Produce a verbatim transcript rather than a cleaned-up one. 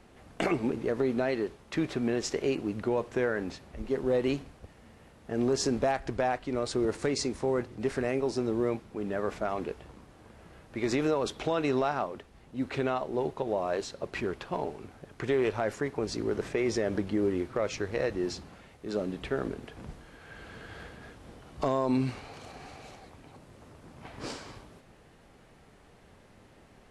Every night at two, two minutes to eight, we'd go up there and, and get ready and listen back to back, you know, so we were facing forward in different angles in the room. We never found it. Because even though it was plenty loud, you cannot localize a pure tone, particularly at high frequency where the phase ambiguity across your head is, is undetermined. Um,